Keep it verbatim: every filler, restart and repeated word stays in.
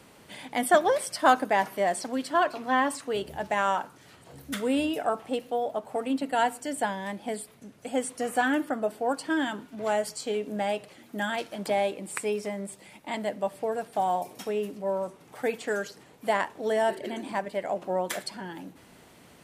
And so let's talk about this. We talked last week about we are people according to God's design. His His design from before time was to make night and day and seasons, and that before the fall we were creatures that lived and inhabited a world of time.